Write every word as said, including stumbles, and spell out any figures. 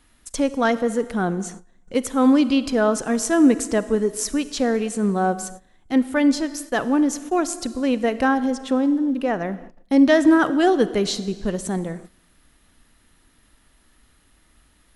Take life as it comes. Its homely details are so mixed up with its sweet charities and loves and friendships that one is forced to believe that God has joined them together and does not will that they should be put asunder.